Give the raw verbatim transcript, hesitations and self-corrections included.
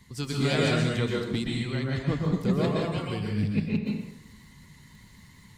So the guys are beating you right now? They're all beating me.